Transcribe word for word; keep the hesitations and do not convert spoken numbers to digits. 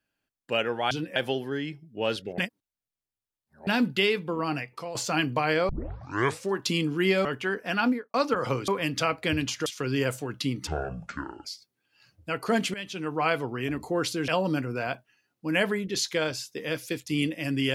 but a rising rivalry was born. And I'm Dave Baranek, call sign Bio, F fourteen Rio character, and I'm your other host and Top Gun instructor for the F fourteen Tomcast. Now, Crunch mentioned a rivalry, and of course, there's an element of that whenever you discuss the F fifteen and the